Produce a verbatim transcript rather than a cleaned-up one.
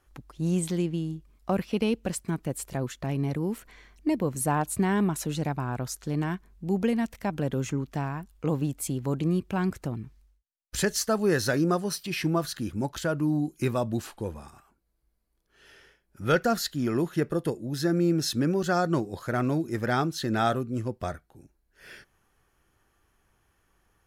puk jízlivý, orchidej prstnatec Trausteinerův nebo vzácná masožravá rostlina bublinatka bledožlutá, lovící vodní plankton. Představuje zajímavosti šumavských mokřadů Iva Bufková. Vltavský luh je proto územím s mimořádnou ochranou i v rámci národního parku.